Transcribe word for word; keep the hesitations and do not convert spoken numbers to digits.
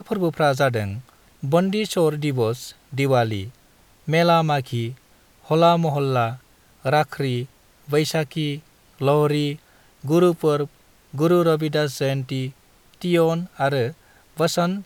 फोरबोफ्रा जादों बंदी छोड़ दिवस दिवाली, मेला माघी, होला मोहल्ला, राखरी, बैसाखी, लोहड़ी, गुरपर्व, गुरु रविदास जयंती, तीयन आरो बसंत